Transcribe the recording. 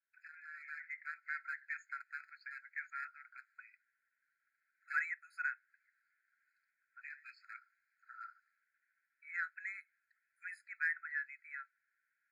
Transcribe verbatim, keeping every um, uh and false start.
Practice करतात दुसऱ्यापेक्षा आज ओळखत नाही. और ये दूसरा और ये दूसरा हाँ ये आपने क्विज की बैंड बजा दी थी आप